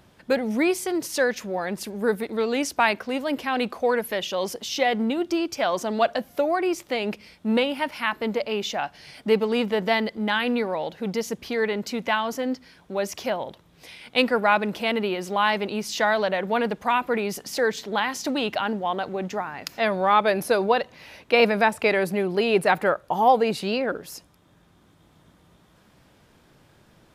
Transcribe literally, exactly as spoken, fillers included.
But recent search warrants re released by Cleveland County court officials shed new details on what authorities think may have happened to Aisha. They believe the then nine-year-old who disappeared in two thousand was killed. Anchor Robin Kennedy is live in East Charlotte at one of the properties searched last week on Walnut Wood Drive. And Robin, so what gave investigators new leads after all these years?